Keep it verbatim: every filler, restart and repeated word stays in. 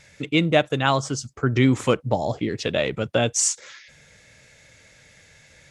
in-depth analysis of Purdue football here today, but that's